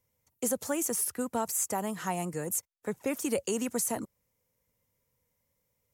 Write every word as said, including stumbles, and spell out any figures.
is a place to scoop up stunning high-end goods for fifty to eighty percent